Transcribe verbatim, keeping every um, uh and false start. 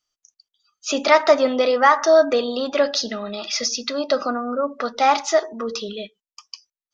Si tratta di un derivato dell'idrochinone, sostituito con un gruppo terz butile.